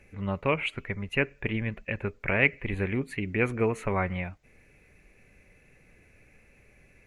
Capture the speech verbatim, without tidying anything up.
на то, что Комитет примет этот проект резолюции без голосования.